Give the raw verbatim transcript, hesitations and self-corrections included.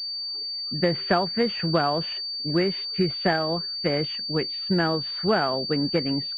The selfish Welsh wish to sell fish which smells swell when getting